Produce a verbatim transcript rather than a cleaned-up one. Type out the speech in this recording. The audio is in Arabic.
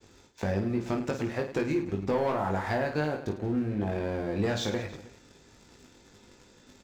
فاهمني؟ فانت في الحتة دي بتدور على حاجة تكون آه، ليها شريحة.